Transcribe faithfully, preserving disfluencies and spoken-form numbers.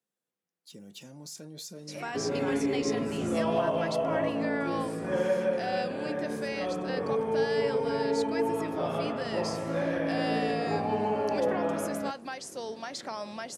Kino cyamusanyusa faz impersonation diz, é um lado mais party girl, uh, muita festa, cocktails, coisas envolvidas, uh, mas pronto, esse lado mais soul, mais calmo, mais